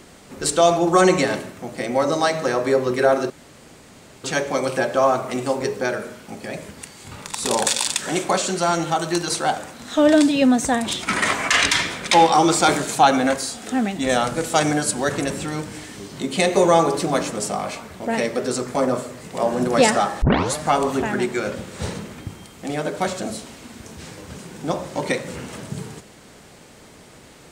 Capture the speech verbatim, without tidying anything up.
this dog will run again. Okay, more than likely I'll be able to get out of the checkpoint with that dog and he'll get better. Okay, so any questions on how to do this wrap? How long do you massage? Oh, I'll massage it for five minutes. Five minutes. Yeah, a good five minutes working it through. You can't go wrong with too much massage. Okay, right. But there's a point of, well, when do I yeah. stop? It's probably five pretty minutes. good. Any other questions? No? Okay.